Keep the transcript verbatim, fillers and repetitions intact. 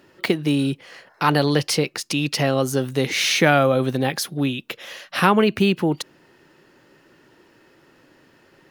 Look at the analytics details of this show over the next week. How many people